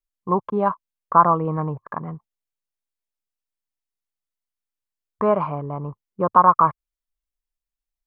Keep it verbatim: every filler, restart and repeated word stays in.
Lukija Karoliina Niskanen. Perheelleni, jota rakastan.